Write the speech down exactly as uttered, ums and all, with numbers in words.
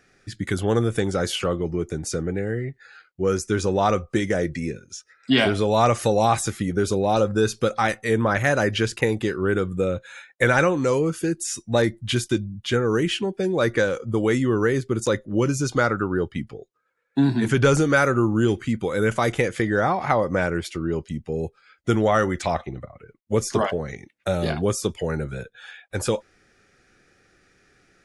because one of the things I struggled with in seminary was there's a lot of big ideas. Yeah. There's a lot of philosophy. There's a lot of this, but I, in my head, I just can't get rid of the, and I don't know if it's like just a generational thing, like a, the way you were raised, but it's like, what does this matter to real people? Mm-hmm. If it doesn't matter to real people, and if I can't figure out how it matters to real people, then why are we talking about it? What's the right. point? Um, yeah. What's the point of it? And so